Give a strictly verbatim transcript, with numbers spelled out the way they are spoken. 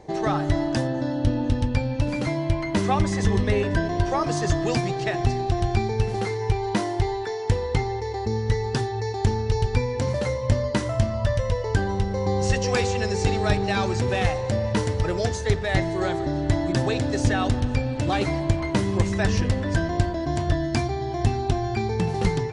Pride. Promises were made, promises will be kept. The situation in the city right now is bad, but it won't stay bad forever. We wait this out like professionals.